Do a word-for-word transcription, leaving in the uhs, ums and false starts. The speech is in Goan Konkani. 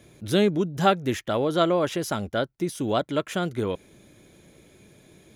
जंय बुध्दाक दिश्टावो जालो अशें सांगतात ती सुवात लक्षांत घेवप.